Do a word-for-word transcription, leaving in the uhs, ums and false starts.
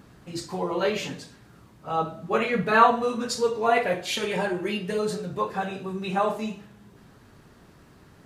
these correlations. Uh, what do your bowel movements look like? I show you how to read those in the book, How to Eat, Move, and Be Healthy.